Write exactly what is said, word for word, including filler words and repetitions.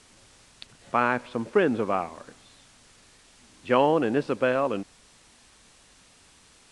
by some friends of ours, John and Isabel and